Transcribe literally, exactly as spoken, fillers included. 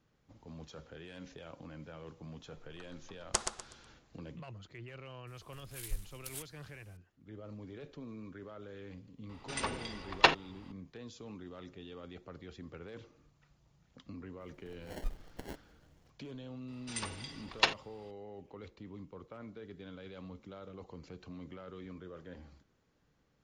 con mucha experiencia, un entrenador con mucha experiencia. Un equipo. Vamos, que Hierro nos conoce bien. Sobre el Huesca en general. Un rival muy directo, un rival eh, incómodo, un rival intenso, un rival que lleva diez partidos sin perder, un rival que tiene un, un trabajo colectivo importante, que tiene la idea muy clara, los conceptos muy claros y un rival que